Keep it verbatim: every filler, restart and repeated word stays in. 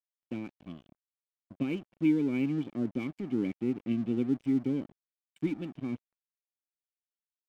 dot com. Bite clear aligners are doctor-directed and delivered to your door. Treatment costs